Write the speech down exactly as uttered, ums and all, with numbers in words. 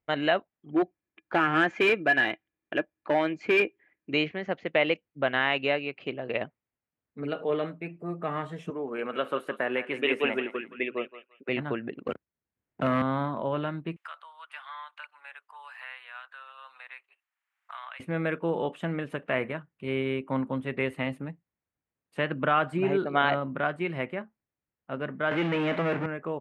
मतलब वो कहाँ से बना है, मतलब कौन से देश में सबसे पहले बनाया गया या खेला गया? मतलब ओलंपिक कहाँ से शुरू हुए, मतलब सबसे पहले किस देश बिल्कुल, में? बिल्कुल, बिल्कुल, है ना? बिल्कुल, बिल्कुल। अ, ओलंपिक का तो जहाँ तक मेरे को है याद, मेरे अ, इसमें मेरे को ऑप्शन मिल सकता है क्या कि कौन-कौन से देश हैं इसमें? शायद भाई ब्राज़ील तुम्हार अ, ब्राज़ील है क्या? अगर ब्राज़ील नहीं है तो मेरे को मेरे को